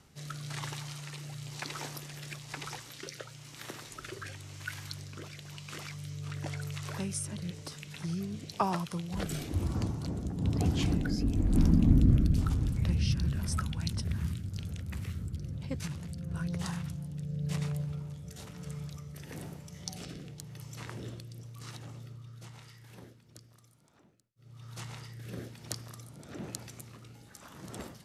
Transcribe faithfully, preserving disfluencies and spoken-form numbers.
They said it. You are the one. They chose you. They showed us the way to them. Hidden like that.